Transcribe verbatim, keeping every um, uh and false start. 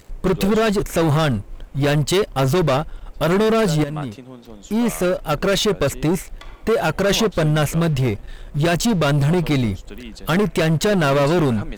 पृथ्वीराज चौहान यांचे आजोबा अर्णोराज यांनी इ स अकराशे पस्तीस ते अकराशे पन्नास मध्ये याची बांधणी केली आणि त्यांच्या नावावरून